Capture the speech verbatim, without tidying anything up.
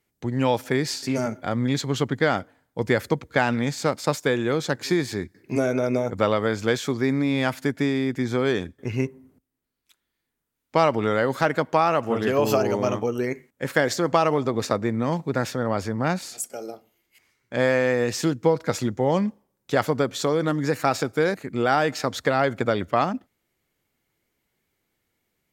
που νιώθεις, ναι. αν μιλήσω προσωπικά, ότι αυτό που κάνεις σαν σα Στέλιος αξίζει. Ναι, ναι, ναι. Καταλαβαίνεις, δηλαδή σου δίνει αυτή τη, τη ζωή. Mm-hmm. Πάρα πολύ ωραία. Εγώ χάρηκα πάρα πολύ. Και εγώ που... χάρηκα πάρα πολύ. Ευχαριστούμε πάρα πολύ τον Κωνσταντίνο που ήταν σήμερα μαζί μας. Είστε καλά. Ε, Sleep Podcast λοιπόν. Και αυτό το επεισόδιο να μην ξεχάσετε. Like, subscribe κτλ.